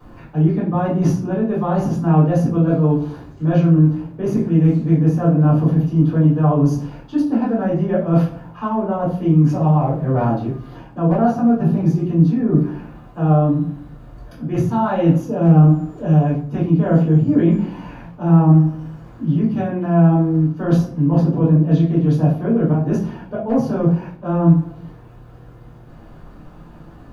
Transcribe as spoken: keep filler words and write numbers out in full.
And you can buy these little devices now, decibel level measurement. Basically, they, they, they sell them now for fifteen, twenty dollars, just to have an idea of how loud things are around you. Now, what are some of the things you can do um, besides um, uh, taking care of your hearing? Um, you can um, first, and most important, educate yourself further about this, but also um,